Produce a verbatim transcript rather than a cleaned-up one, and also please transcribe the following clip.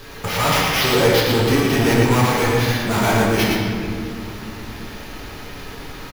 So explodiert die Denkmacht nach einer bestimmten